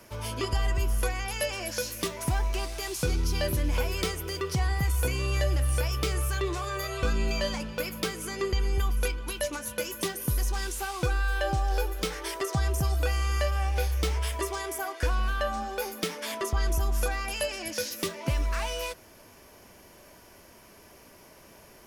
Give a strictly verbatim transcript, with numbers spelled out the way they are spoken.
You gotta be fresh. Forget them snitches and haters, the jealousy and the fakers. I'm rolling money like papers and them no fit reach my status. That's why I'm so raw. That's why I'm so bad. That's why I'm so cold. That's why I'm so fresh. Damn, I